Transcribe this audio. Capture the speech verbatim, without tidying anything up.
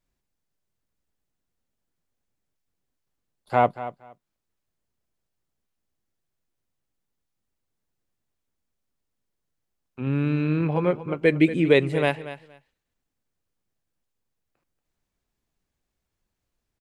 ครับอืมเพราะมันมันเป็นบิ๊กอีเวนต์ใช่ไหม